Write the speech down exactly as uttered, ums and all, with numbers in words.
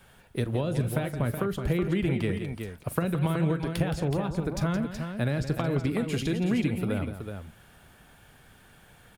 It was, in fact, my first paid reading gig. A friend of mine worked at Castle Rock at the time and asked if I would be interested in reading for them.